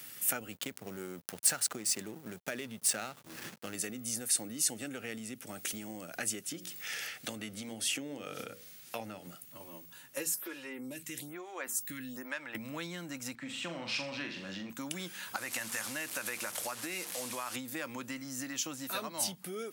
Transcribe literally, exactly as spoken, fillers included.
fabriqué pour, le, pour Tsarskoye Selo, le palais du tsar, dans les années dix-neuf cent dix. On vient de le réaliser pour un client asiatique, dans des dimensions euh, hors normes. Hors normes. Est-ce que les matériaux, est-ce que les, même les moyens d'exécution ont changé? J'imagine que oui. Avec Internet, avec la trois D, on doit arriver à modéliser les choses différemment. Un petit peu.